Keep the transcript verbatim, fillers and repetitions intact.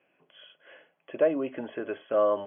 Today we consider Psalm